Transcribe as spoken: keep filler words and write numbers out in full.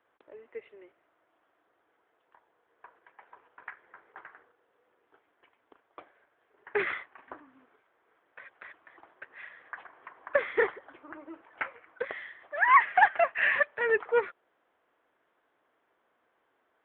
États-Unis. Elle est trop...